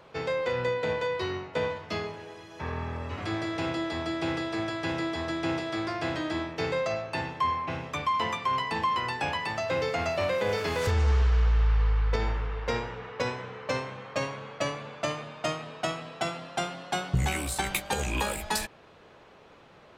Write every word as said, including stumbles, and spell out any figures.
Music on light.